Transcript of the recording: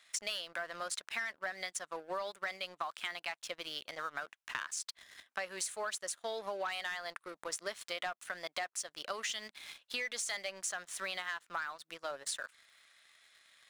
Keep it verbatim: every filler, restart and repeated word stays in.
named are the most apparent remnants of a world-rending volcanic activity in the remote past, by whose force this whole Hawaiian island group was lifted up from the depths of the ocean, here descending some three and a half miles below the surface.